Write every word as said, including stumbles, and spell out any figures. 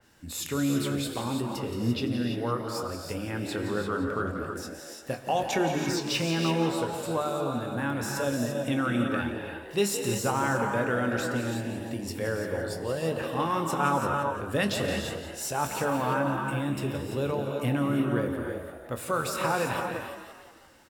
And streams responded to engineering works like dams or river improvements that altered these channels or flow and the amount of sediment entering them. This desire to better understand these variables led Hans Albert eventually to South Carolina and to the Little Enoree River. But first, how did